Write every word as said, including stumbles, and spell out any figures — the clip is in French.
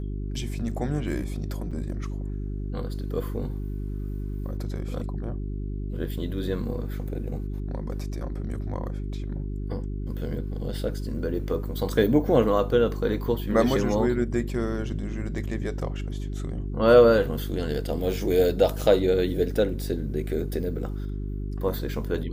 J'ai fini combien? J'avais fini trente-deuxième, je crois. Non, c'était pas fou. Hein. Ouais, toi, t'avais fini ouais. combien? J'avais fini douzième, moi, championnat du monde. Ouais, bah, t'étais un peu mieux que moi, ouais, effectivement. Ouais, un peu mieux que moi. C'est vrai que c'était une belle époque. On s'entraînait beaucoup, hein, je me rappelle, après les cours, tu Bah, moi, j'ai joué le deck, euh, j'ai joué le deck Léviator, je sais pas si tu te souviens. Ouais, ouais, je me souviens, Léviator. Moi, je jouais Darkrai euh, Yveltal, tu sais, le deck euh, Ténèbres, là. Bref, c'est les championnats du monde.